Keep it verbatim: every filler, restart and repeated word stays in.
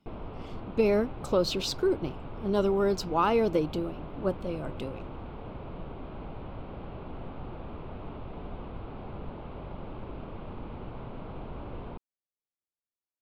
bear closer scrutiny. In other words, why are they doing what they are doing?